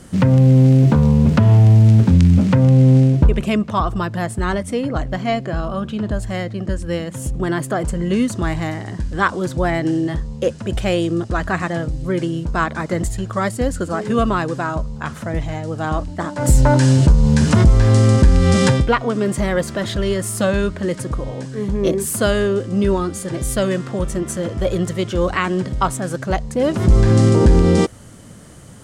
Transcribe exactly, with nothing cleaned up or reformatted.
It became part of my personality, like the hair girl. Oh, Gina does hair, Gina does this. When I started to lose my hair, that was when it became like I had a really bad identity crisis. Because like, who am I without afro hair, without that? Black women's hair especially is so political. Mm-hmm. It's so nuanced and it's so important to the individual and us as a collective.